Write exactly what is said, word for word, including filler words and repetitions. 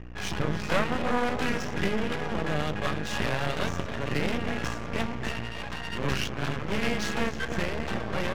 Что давно быстрее помчалась ремиксом, нужна вечность целая